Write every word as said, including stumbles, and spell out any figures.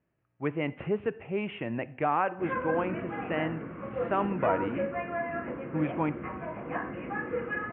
with anticipation that God was going to send somebody who was going to